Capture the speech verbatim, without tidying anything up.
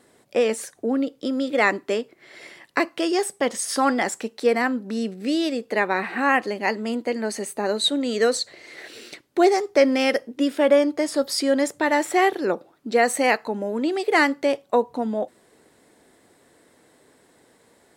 es un inmigrante, aquellas personas que quieran vivir y trabajar legalmente en los Estados Unidos pueden tener diferentes opciones para hacerlo, ya sea como un inmigrante o como